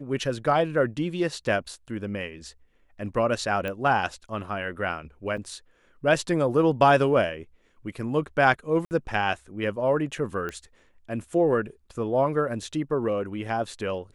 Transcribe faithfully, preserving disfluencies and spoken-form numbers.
which has guided our devious steps through the maze, and brought us out at last on higher ground, whence, resting a little by the way, we can look back over the path we have already traversed and forward to the longer and steeper road we have still